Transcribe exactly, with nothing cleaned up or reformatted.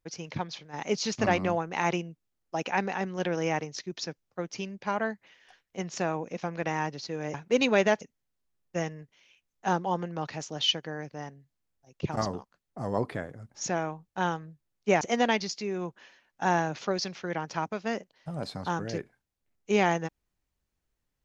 protein comes from that. It's just that mm-hmm. I know I'm adding, like I'm I'm literally adding scoops of protein powder. And so if I'm going to add to it, anyway, that's then um, almond milk has less sugar than like cow's oh. milk. Oh, okay. So, um, yeah. And then I just do uh, frozen fruit on top of it. Oh, that sounds um, great. To, yeah. And then